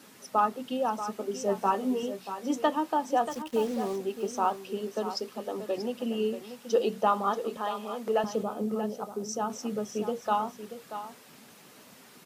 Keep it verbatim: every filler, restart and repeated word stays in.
इस पार्टी की आसिफ अली जरदारी ने जिस तरह का सियासी खेल नोंदी के साथ खेलकर उसे खत्म करने के लिए जो इकदामात उठाए हैं, बिलाशुबा उन्होंने अपनी सियासी बसीरत का